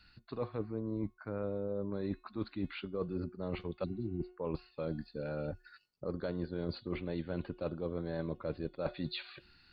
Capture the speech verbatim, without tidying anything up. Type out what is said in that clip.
trochę wynik mojej krótkiej przygody z branżą targową w Polsce, gdzie organizując różne eventy targowe miałem okazję trafić w